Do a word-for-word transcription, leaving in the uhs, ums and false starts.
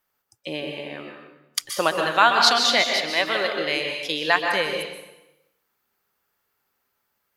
זאת אומרת, הדבר הראשון שמעבר לקהילת